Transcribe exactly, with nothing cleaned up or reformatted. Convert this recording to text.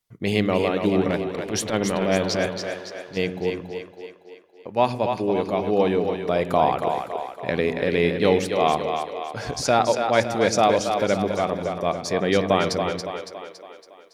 mihin me ollaan juurettu. Pystytäänkö me olemaan se niin kuin, vahva puu, joka huojuu, mutta ei kaadu. Eli, eli joustaa sää, vaihtuvia sääolosuhteiden mukana, mutta siinä on jotain sellaista